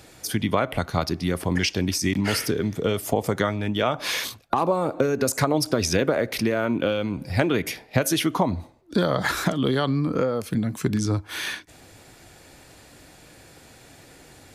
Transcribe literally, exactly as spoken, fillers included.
für die Wahlplakate, die er von mir ständig sehen musste im äh, vorvergangenen Jahr. Aber äh, das kann uns gleich selber erklären. Ähm, Hendrik, herzlich willkommen. Ja, hallo Jan, äh, vielen Dank für diese